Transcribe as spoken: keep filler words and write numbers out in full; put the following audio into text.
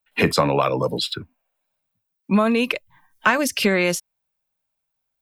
hits on a lot of levels too. Monique, I was curious,